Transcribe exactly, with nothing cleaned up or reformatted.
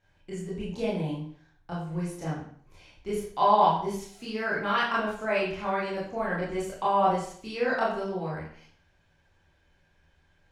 is the beginning of wisdom. This awe, this fear, not I'm afraid cowering in the corner, but this awe, this fear of the Lord